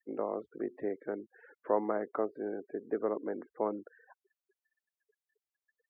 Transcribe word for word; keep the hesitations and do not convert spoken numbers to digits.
loss to be taken from my Consolidated Development Fund